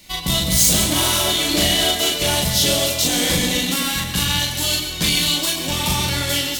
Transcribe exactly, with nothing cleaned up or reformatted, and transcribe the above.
Somehow you never got your turn, and my eyes would fill with water, and